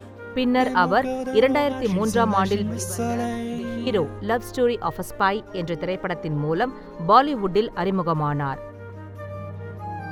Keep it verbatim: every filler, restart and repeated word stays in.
பின்னர் அவர் இரண்டாயிரத்தி மூன்றாம் ஆண்டில் வெளிவந்த the hero: love story of a spy என்ற திரைப்படத்தின் மூலம் பாலிவுட்டில் அறிமுகமானார்.